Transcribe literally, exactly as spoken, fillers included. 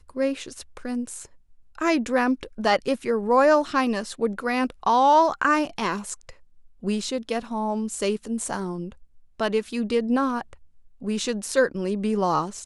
"Gracious Prince, I dreamt that if your Royal Highness would grant all I asked, we should get home safe and sound, but if you did not, we should certainly be lost."